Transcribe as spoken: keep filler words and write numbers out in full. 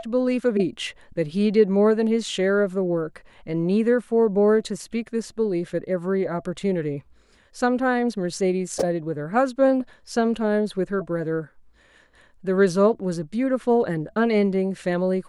belief of each that he did more than his share of the work, and neither forbore to speak this belief at every opportunity. Sometimes Mercedes sided with her husband, sometimes with her brother. The result was a beautiful and unending family